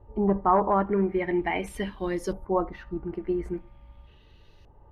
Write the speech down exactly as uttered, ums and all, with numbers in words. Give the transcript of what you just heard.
In der Bauordnung wären weiße Häuser vorgeschrieben gewesen.